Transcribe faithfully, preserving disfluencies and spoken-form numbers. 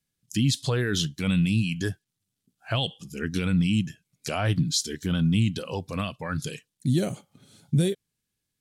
these players are going to need help. They're going to need guidance. They're going to need to open up, aren't they? Yeah. They